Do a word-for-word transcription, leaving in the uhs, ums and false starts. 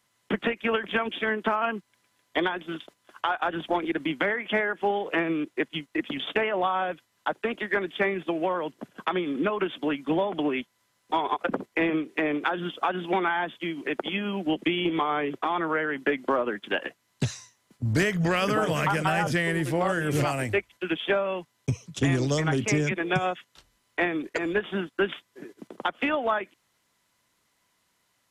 particular juncture in time. And I just, I, I just want you to be very careful. And if you, if you stay alive, I think you're going to change the world. I mean, noticeably, globally. Uh, and and I just, I just want to ask you if you will be my honorary big brother today. Big brother, like in nineteen eighty-four, you're funny. Stick to the show. Can and, you love and me, I can't Tim? get enough. And and this is this. I feel like